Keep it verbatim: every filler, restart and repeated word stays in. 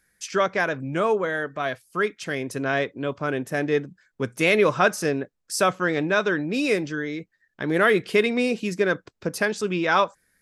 struck out of nowhere by a freight train tonight, no pun intended, with Daniel Hudson suffering another knee injury. I mean, are you kidding me? He's going to potentially be out